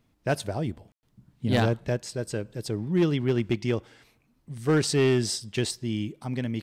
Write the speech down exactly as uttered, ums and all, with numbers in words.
that's valuable. You know, yeah. that, that's, that's a, that's a really, really big deal versus just the, I'm going to make